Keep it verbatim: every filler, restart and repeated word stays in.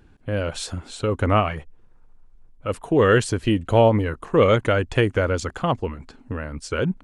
Yes, so can I. Of course, if he'd call me a crook, I'd take that as a compliment, Rand said.